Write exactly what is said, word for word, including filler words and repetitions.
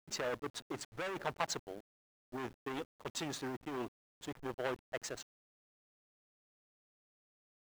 detail, but it's very compatible with the continuously refuel, so you can avoid excess.